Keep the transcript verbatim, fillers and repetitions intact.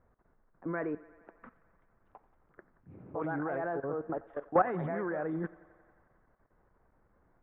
I'm ready. What are you ready for? Why are you ready?